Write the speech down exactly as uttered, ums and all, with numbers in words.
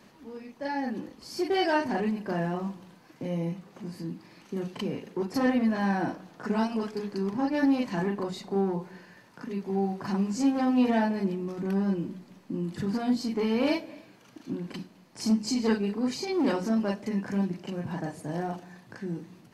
뭐 일단 시대가 다르니까요. 예, 무슨 이렇게 옷차림이나 그런 것들도 확연히 다를 것이고, 그리고 강진영이라는 인물은 음, 조선시대에 음, 진취적이고 신여성 같은 그런 느낌을 받았어요. 그